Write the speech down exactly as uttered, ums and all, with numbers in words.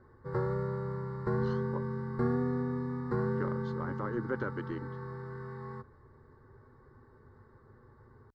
Ja, ist einfach eben wetterbedingt.